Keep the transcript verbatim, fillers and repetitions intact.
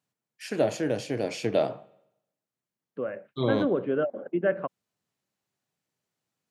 是的是的是的是的。对，但是嗯。我觉得你在考